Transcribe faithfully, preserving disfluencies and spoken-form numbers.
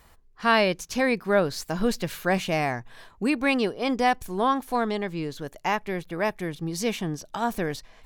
Hi, it's Terry Gross, the host of Fresh Air. We bring you in-depth, long-form interviews with actors, directors, musicians, authors,